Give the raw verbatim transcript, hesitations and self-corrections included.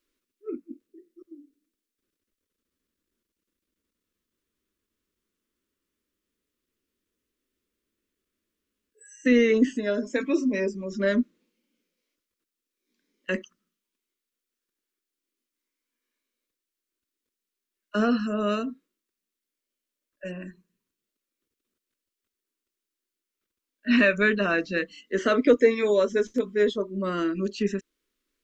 Sim, sim, é sempre os mesmos, né? Aqui- Aham, é, é verdade. É. E sabe que eu tenho, às vezes eu vejo alguma notícia